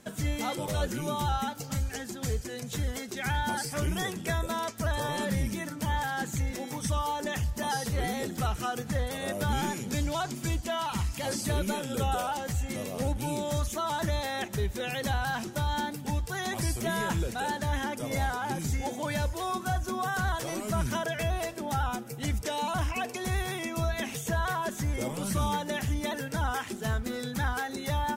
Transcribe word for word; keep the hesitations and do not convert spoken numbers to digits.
ابو غزوات من عزوة شجعان حر كما طريق الناسي وابو صالح تاج الفخر ديبان من وقفته كالجبل راسي وابو صالح بفعله بان وطيبته ما لها قياسي واخويا ابو غزوان الفخر عنوان يفتح عقلي واحساسي ابو صالح يلمح زميلنا اليوم